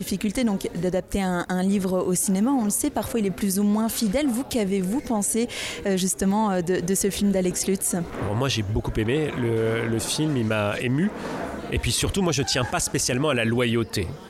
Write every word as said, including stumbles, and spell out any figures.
Difficulté donc d'adapter un, un livre au cinéma, on le sait, parfois il est plus ou moins fidèle. Vous, qu'avez-vous pensé euh, justement de, de ce film d'Alex Lutz ? Alors moi j'ai beaucoup aimé, le, le film il m'a ému. Et puis surtout, moi, je ne tiens pas spécialement à la loyauté.